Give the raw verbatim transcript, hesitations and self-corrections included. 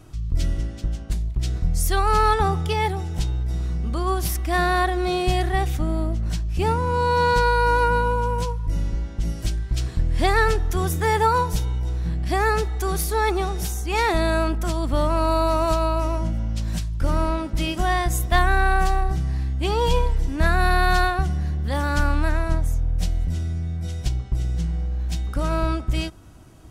Solo quiero buscar mi refugio en tus dedos, en tus sueños y en tu voz. Contigo está y nada más. Contigo